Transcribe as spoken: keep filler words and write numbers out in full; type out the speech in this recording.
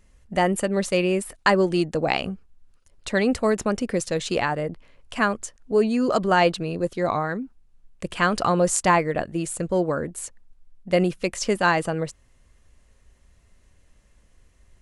Then, said Mercedes, I will lead the way. Turning towards Monte Cristo, she added, Count, will you oblige me with your arm? The Count almost staggered at these simple words. Then he fixed his eyes on Mercedes.